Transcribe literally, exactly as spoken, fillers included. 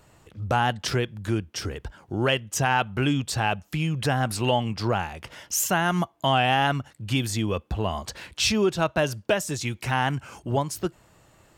Bad trip, good trip. Red tab, blue tab, few dabs, long drag. Sam I Am gives you a plant. Chew it up as best as you can once the